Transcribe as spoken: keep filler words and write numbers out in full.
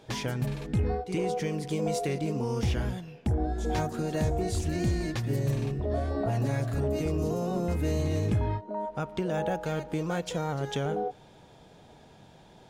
These dreams give me steady motion. How could I be sleeping when I could be moving? Up the ladder, God be my charger.